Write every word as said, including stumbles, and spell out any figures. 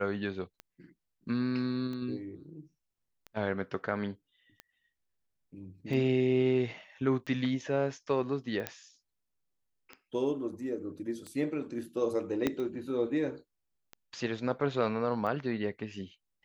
maravilloso. Mm, Sí. a ver, me toca a mí. Ujú. Eh, ¿lo utilizas todos los días? Todos los días lo utilizo, siempre lo utilizo todos, al deleito lo utilizo todos los días. Si eres una persona normal, yo diría que sí.